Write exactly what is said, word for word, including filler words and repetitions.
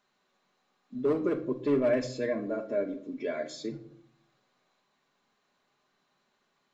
Dove poteva essere andata a rifugiarsi?